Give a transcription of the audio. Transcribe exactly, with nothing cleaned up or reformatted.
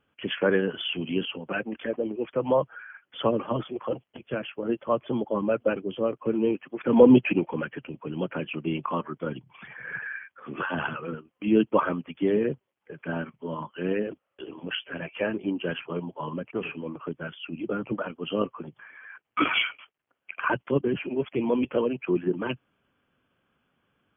کشور سوریه صحبت میکردن، میگفتن ما سالهاست میخوان جشنواره تئاتر مقاومت برگزار کنیم، گفتن ما میتونیم کمکتون کنیم، ما تجربه این کار رو داریم و بیایید با هم دیگه در واقع مشترکاً این جشنواره مقاومت رو شما میخواید در سوریه براتون برگزار کنید. حتی بهشون گفتیم ما میتوانیم تولید متن